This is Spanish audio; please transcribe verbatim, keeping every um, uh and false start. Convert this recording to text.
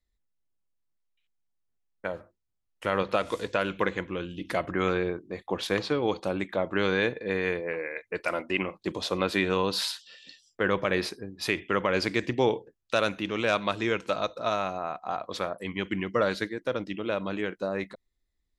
Claro, claro, está, está el, por ejemplo, el DiCaprio de, de Scorsese o está el DiCaprio de, eh, de Tarantino. Tipo, son así dos, pero parece, sí, pero parece que tipo Tarantino le da más libertad a, a- o sea, en mi opinión parece que Tarantino le da más libertad a DiCaprio.